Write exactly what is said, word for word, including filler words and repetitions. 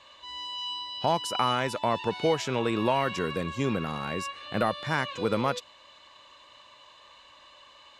Hawks' eyes are proportionally larger than human eyes and are packed with a much